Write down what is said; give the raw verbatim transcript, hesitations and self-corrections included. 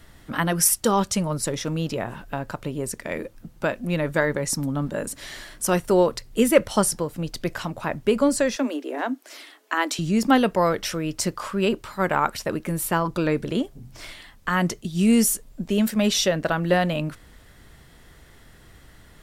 And I was starting on social media a couple of years ago, but, you know, very, very small numbers. So I thought, is it possible for me to become quite big on social media and to use my laboratory to create product that we can sell globally and use the information that I'm learning